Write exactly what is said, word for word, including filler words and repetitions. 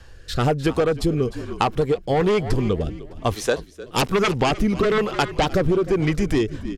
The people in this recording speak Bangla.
সাহায্য করার জন্য আপনাকে অনেক ধন্যবাদ অফিসার। আপনাদের বাতিলকরণ আর টাকা ফেরতের নীতিতে